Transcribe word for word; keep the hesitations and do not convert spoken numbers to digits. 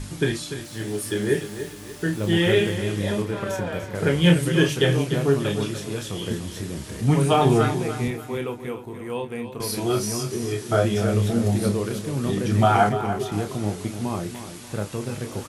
Triste de você ver, porque la mujer tenía miedo de presentar cargos. Para mí es que es muy importante la policía sobre el incidente. Muy valor. ¿Qué fue lo que ocurrió dentro del camión? Eh, Dicen los investigadores que un hombre negro que conocía como Big Mike trató de recoger